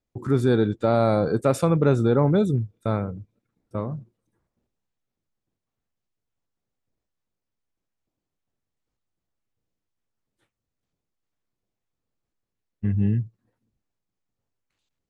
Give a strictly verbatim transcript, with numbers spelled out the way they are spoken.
O Cruzeiro, ele tá, ele tá só no Brasileirão mesmo? Tá, tá lá? Uhum.